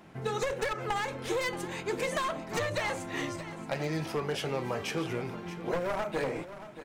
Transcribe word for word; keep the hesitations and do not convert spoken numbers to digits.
Those are my kids! You cannot do this! I need information on my children. Where are they?